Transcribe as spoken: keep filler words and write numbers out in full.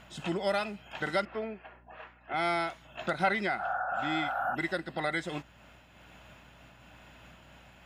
sepuluh orang tergantung uh, perharinya diberikan kepala desa untuk